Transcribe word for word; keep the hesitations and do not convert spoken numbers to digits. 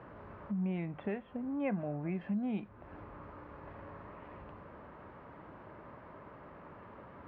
Milczysz, nie mówisz nic.